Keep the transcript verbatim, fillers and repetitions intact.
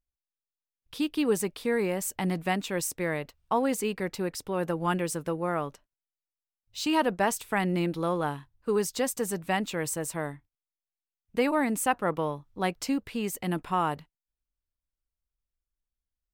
Kiki was a curious and adventurous spirit, always eager to explore the wonders of the world. She had a best friend named Lola, who was just as adventurous as her. They were inseparable, like two peas in a pod.